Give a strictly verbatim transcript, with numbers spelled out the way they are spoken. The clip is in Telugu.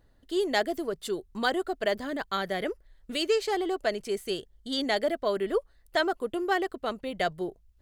కి నగదు వచ్చు మరొక ప్రధాన ఆధారం విదేశాలలో పనిచేసే ఈ నగర పౌరులు తమ కుటుంబాలకు పంపే డబ్బు.